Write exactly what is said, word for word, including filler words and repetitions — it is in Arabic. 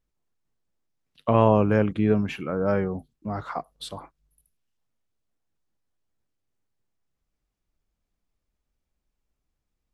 اه، اللي هي الجديدة مش ال- ايوه، معاك حق، صح.